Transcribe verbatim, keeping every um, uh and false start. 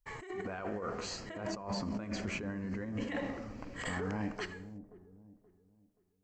That works. That's awesome. Thanks for sharing your dreams. Yeah. All right.